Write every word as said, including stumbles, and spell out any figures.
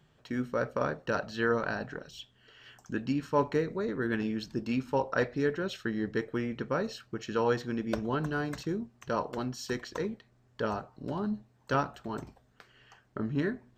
two fifty-five dot zero address. The default gateway, we're going to use the default I P address for your Ubiquiti device, which is always going to be one ninety-two dot one sixty-eight dot one dot twenty. From here,